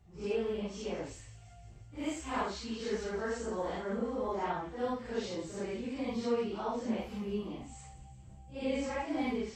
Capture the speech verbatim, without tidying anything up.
Daily and Tears. This couch features reversible and removable down-filled cushions so that you can enjoy the ultimate convenience. It is recommended